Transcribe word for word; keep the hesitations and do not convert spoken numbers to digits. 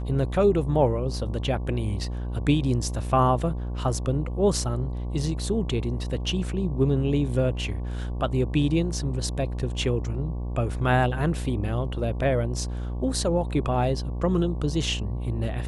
In the code of morals of the Japanese, obedience to father, husband, or son is exalted into the chiefly womanly virtue, but the obedience and respect of children, both male and female, to their parents also occupies a prominent position in their